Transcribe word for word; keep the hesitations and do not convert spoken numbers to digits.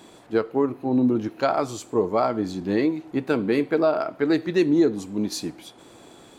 de acordo com o número de casos prováveis de dengue e também pela, pela epidemia dos municípios.